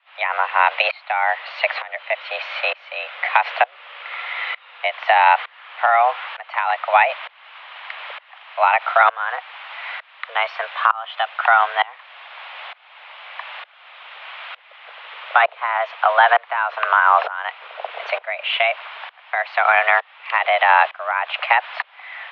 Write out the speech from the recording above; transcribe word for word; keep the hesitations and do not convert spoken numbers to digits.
Yamaha V-Star six hundred fifty c c Custom. It's a uh, pearl metallic white. A lot of chrome on it. Nice and polished up chrome there. Bike has eleven thousand miles on it. It's in great shape. First owner had it uh, garage kept.